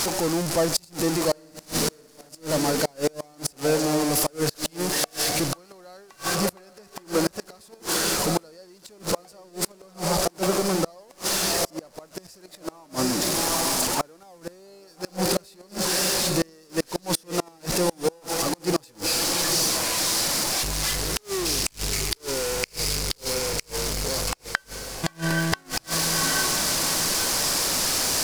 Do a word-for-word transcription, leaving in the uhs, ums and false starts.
con un parche sintético ahí, de la marca Evans, Renault, los Fiber Skin, que pueden lograr diferentes estilos. En este caso, como le había dicho, el Panza Búfalo es bastante recomendado y aparte es seleccionado a mano. Haré una breve demostración de, de cómo suena este bongo a continuación.